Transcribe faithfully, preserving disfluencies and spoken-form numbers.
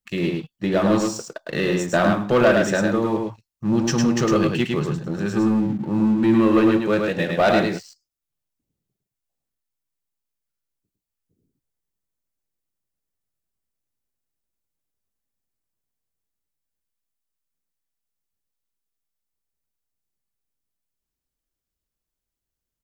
que, digamos, eh, están polarizando mucho, mucho los equipos. Entonces un, un mismo dueño puede tener varios.